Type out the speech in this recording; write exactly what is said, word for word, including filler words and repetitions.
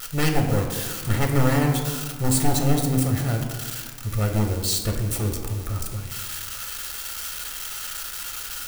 Naval break. I have no hand, no skill to use them if I had. I'd probably be stepping forth upon the pathway.